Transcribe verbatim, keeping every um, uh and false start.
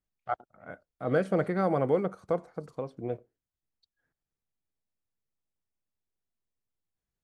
آه، ماشي، ما انا كده، ما انا بقول لك اخترت حد خلاص في دماغي.